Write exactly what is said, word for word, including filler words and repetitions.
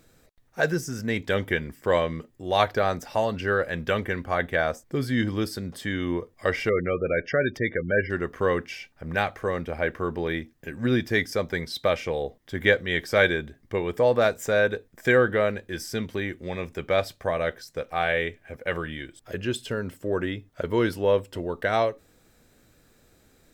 Hi, this is Nate Duncan from Locked On's Hollinger and Duncan podcast. Those of you who listen to our show know that I try to take a measured approach. I'm not prone to hyperbole. It really takes something special to get me excited. But with all that said, Theragun is simply one of the best products that I have ever used. I just turned forty. I've always loved to work out.